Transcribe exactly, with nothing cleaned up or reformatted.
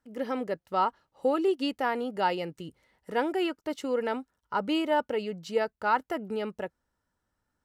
गृहं गत्वा होली गीतानि गायन्ति, रङ्गयुक्तचूर्णम्, अबीर प्रयुज्य कार्तज्ञ्यं प्रक्